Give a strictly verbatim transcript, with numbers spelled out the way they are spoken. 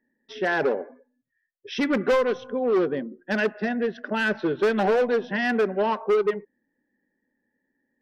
shadow. She would go to school with him and attend his classes and hold his hand and walk with him.